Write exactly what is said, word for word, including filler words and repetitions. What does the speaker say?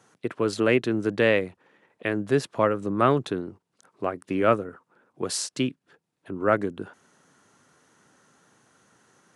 It was late in the day, and this part of the mountain, like the other, was steep and rugged.